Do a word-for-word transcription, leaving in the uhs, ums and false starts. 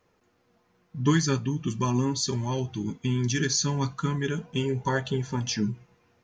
Dois adultos balançam alto em direção à câmera em um parque infantil.